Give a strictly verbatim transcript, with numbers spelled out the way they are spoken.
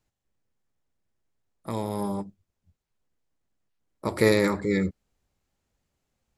Oh, oke, oke.